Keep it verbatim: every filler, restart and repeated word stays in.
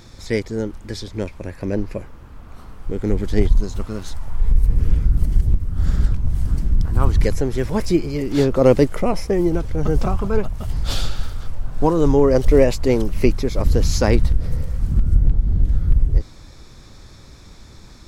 say to them, this is not what I come in for. We're going over to this, look at this. And I always get them, say, what, you, you, you've got a big cross there and you're not going to talk about it? One of the more interesting features of this site